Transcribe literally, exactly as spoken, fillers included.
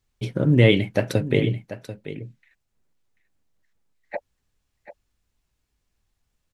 ¿Dónde hay una estatua de ¿Dónde hay una Pele? estatua de Pele?